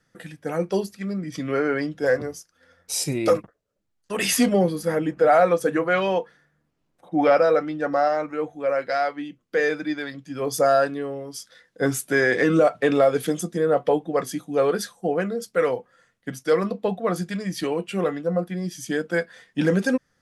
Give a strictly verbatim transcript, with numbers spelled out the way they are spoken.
que literal todos tienen diecinueve, veinte años. Están Sí, durísimos, o sea, literal, o sea, yo veo jugar a Lamine Yamal, veo jugar a Gavi, Pedri de veintidós años, este, en la, en la defensa tienen a Pau Cubarsí, jugadores jóvenes, pero que te estoy hablando, Pau Cubarsí tiene dieciocho, Lamine Yamal tiene diecisiete, y le meten